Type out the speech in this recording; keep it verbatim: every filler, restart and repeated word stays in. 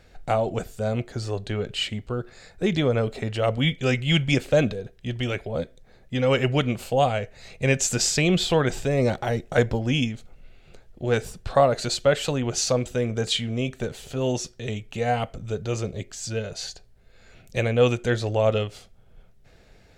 out with them because they'll do it cheaper. They do an okay job. We like you'd be offended. You'd be like, what? You know, it wouldn't fly. And it's the same sort of thing, I, I believe, with products, especially with something that's unique that fills a gap that doesn't exist. And I know that there's a lot of